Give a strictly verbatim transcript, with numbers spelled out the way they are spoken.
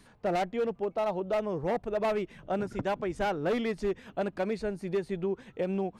તલાટીઓનો પોતાના હોદ્દાનો રોફ દબાવી અને સીધા પૈસા લઈ લે છે અને કમિશન સીધે સીધું એમનું